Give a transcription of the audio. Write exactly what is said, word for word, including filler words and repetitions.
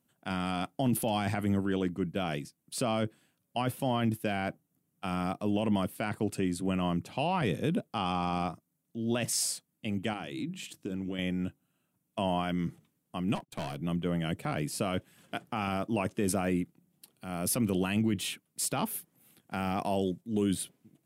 uh, on fire, having a really good day. So I find that uh, a lot of my faculties when I'm tired are less engaged than when I'm I'm not tired and I'm doing okay. So uh, like there's a uh, some of the language stuff, uh, I'll lose